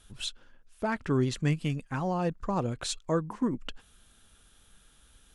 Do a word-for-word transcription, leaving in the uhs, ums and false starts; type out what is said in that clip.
Factories making allied products are grouped.